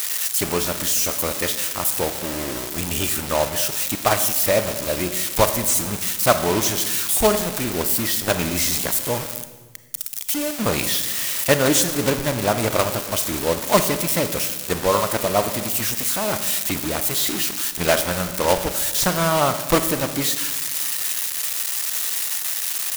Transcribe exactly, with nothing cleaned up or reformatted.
Και μπορείς να πεις στους ακροατές αυτό που είναι η γνώμη σου. Υπάρχει θέμα δηλαδή που αυτή τη στιγμή θα μπορούσες χωρίς να πληγωθείς να μιλήσεις γι' αυτό. Τι εννοείς? Εννοείς ότι δεν πρέπει να μιλάμε για πράγματα που μας πληγώνουν? Όχι, αντιθέτως. Δεν μπορώ να καταλάβω τη δική σου τη χαρά, τη διάθεσή σου. Μιλάς με έναν τρόπο σαν να πρόκειται να πεις